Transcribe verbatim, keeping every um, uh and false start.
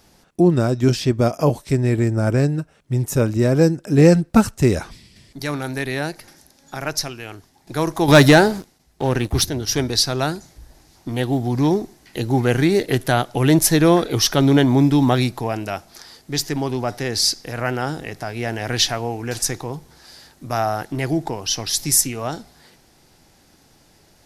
Una Joseba Aurkenerenaren mintzaldiaren lehen partea. Jaun Andereak, arratsaldeon. Gaurko gaia, hor ikusten duzuen bezala, negu buru, egu berri eta olentzero euskaldunen mundu magikoan da. Beste modu batez errana eta agian erresago ulertzeko, ba, neguko solstizioa